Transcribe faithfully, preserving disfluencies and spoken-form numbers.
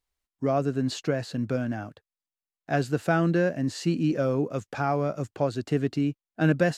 rather than stress and burnout. As the founder and C E O of Power of Positivity and a best